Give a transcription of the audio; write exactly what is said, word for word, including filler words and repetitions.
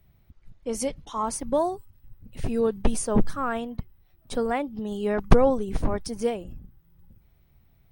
Is it possible, if you would be so kind, to lend me your Broly for today?